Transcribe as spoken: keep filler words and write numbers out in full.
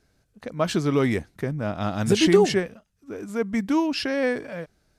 מה שזה לא יהיה, כן? זה בידור. ש... זה בידור ש...